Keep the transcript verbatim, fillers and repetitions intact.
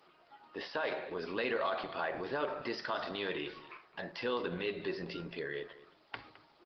The site was later occupied without discontinuity until the mid-Byzantine period.